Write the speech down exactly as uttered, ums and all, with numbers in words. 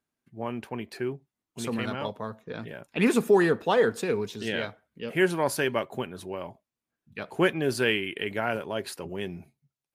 one, twenty-two when Somewhere he came in that out. Ballpark, yeah. yeah. And he was a four-year player too, which is, yeah. yeah yep. Here's what I'll say about Quentin as well. Yep. Quentin is a, a guy that likes to win.